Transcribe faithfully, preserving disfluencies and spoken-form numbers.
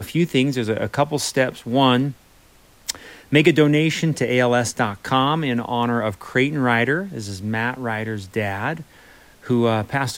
a few things. There's a, a couple steps. One, make a donation to A L S dot com in honor of Creighton Ryder. This is Matt Ryder's dad, who uh, passed